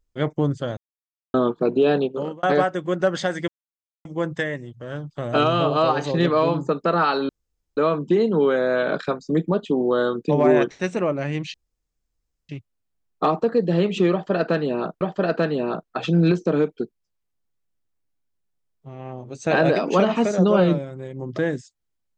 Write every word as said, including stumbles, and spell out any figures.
جاب جون فعلا. اه فدي يعني هو بقى حاجة. بعد الجون ده مش عايز يجيب جون تاني، فاهم؟ فاللي اه هو اه خلاص عشان هو جاب يبقى هو جون. مسنطرها على اللي هو ميتين و500 ماتش و200 هو جول. هيعتزل ولا هيمشي؟ اعتقد هيمشي يروح فرقة تانية، يروح فرقة تانية عشان ليستر هبطت. آه بس اكيد انا مش وانا هيروح حاسس فرقة ان هو بقى يعني ممتاز.